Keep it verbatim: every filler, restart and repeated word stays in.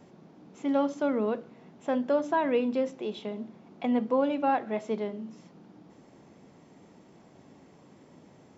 Siloso Road Sentosa Ranger Station and the Boulevard Residence